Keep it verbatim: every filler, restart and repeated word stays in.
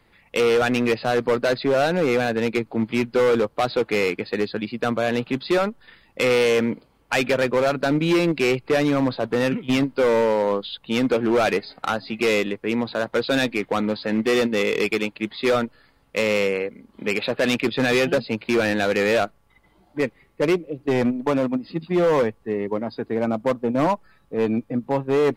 eh, van a ingresar al portal ciudadano y ahí van a tener que cumplir todos los pasos que, que se les solicitan para la inscripción. Eh, hay que recordar también que este año vamos a tener quinientos, quinientos lugares, así que les pedimos a las personas que cuando se enteren de, de que la inscripción, eh, de que ya está la inscripción abierta, se inscriban en la brevedad. Bien, Karim, este, bueno, el municipio, este, bueno, hace este gran aporte, ¿no?, en, en pos de